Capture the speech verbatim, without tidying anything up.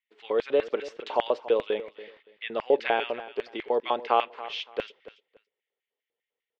floors it is, but it's the tallest building in the whole town. There's the orb on top, which does